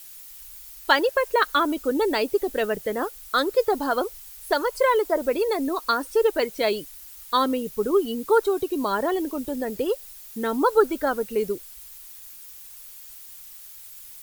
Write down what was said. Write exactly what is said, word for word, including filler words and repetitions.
పని పట్ల ఆమెకున్న నైతిక ప్రవర్తన, అంకితభావం సంవత్సరాల తరబడి నన్ను ఆశ్చర్యపరిచాయి. ఆమె ఇప్పుడు ఇంకో చోటికి మారాలనుకుంటుందంటే నమ్మబుద్ధి కావట్లేదు.